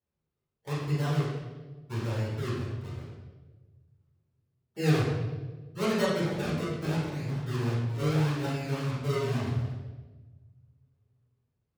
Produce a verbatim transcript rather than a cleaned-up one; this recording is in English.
Olvidado de la idea. Pero, no le da tanto tiempo de la